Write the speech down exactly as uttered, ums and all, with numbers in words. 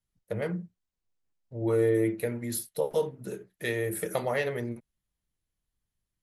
تمام. وكان بيصطاد آه، فئة معينة من